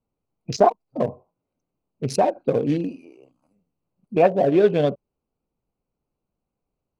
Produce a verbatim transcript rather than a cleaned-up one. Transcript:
Exacto, exacto. Y gracias a Dios yo no